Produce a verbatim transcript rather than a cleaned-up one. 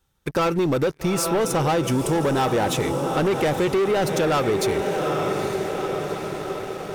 સરકારની મદદથી સ્વસહાય જૂથો બનાવ્યા છે અને કેફેટેરિયાસ ચલાવે છે.